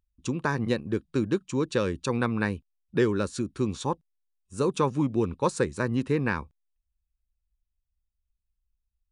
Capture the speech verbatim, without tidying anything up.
chúng ta nhận được từ Đức Chúa Trời trong năm nay đều là sự thương xót, dẫu cho vui buồn có xảy ra như thế nào.